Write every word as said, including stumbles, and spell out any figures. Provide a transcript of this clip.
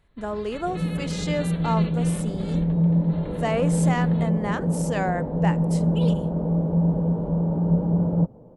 The little fishes of the sea, they sent an answer back to me.